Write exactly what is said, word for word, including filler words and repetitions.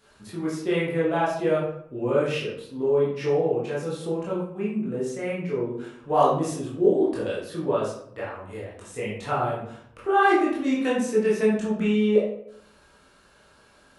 who was staying here last year, worships Lloyd George as a sort of wingless angel, while Missus Walters, who was down here at the same time, privately considers him to be